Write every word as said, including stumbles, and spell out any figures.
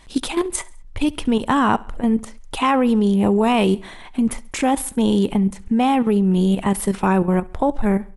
He can't pick me up and carry me away and dress me and marry me as if I were a pauper.